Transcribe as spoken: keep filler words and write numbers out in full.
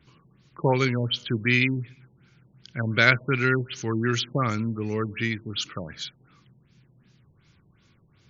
calling us to be ambassadors for your Son, the Lord Jesus Christ.